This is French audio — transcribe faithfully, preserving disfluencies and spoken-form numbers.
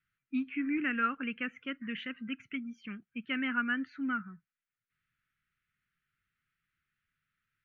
Il cumule alors les casquettes de chef d'expédition et caméraman sous-marin.